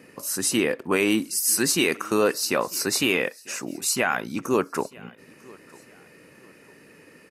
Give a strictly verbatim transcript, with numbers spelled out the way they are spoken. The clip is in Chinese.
瓷蟹为瓷蟹科小瓷蟹属下一个种。